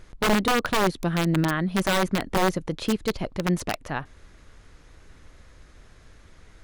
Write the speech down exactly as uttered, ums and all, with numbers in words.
When the door closed behind the man, his eyes met those of the Chief Detective Inspector.